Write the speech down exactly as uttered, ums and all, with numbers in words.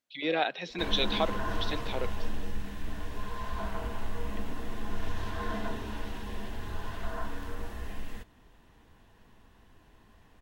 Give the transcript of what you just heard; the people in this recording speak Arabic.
كبيرة هتحس انك مش هتتحرك، مش هتتحرك.